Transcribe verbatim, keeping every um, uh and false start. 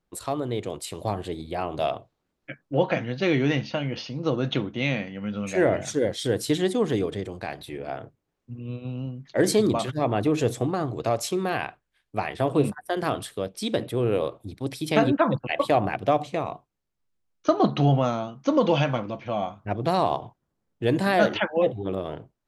舱的那种情况是一样的。我感觉这个有点像一个行走的酒店，有没有这种感是觉？是是，其实就是有这种感觉。嗯，而且挺棒。你知道吗？就是从曼谷到清迈，晚上会发嗯，三趟车，基本就是你不提前一三趟车个月买票买不到票，这么多吗？这么多还买不到票啊？买不到，人太人那泰国太多了。